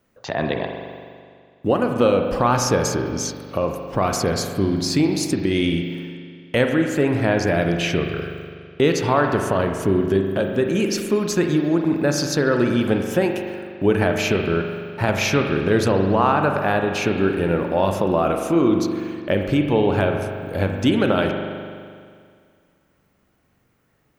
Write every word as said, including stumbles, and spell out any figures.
to ending it. One of the processes of processed food seems to be everything has added sugar. It's hard to find food that, uh, that eats foods that you wouldn't necessarily even think would have sugar, have sugar. There's a lot of added sugar in an awful lot of foods, and people have, have demonized